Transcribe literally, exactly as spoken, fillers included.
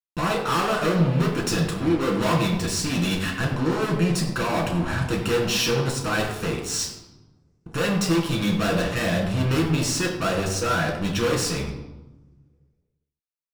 By Allah omnipotent, we were longing to see thee, and glory be to God who hath again shown us thy face. Then taking me by the hand, he made me sit by his side, rejoicing.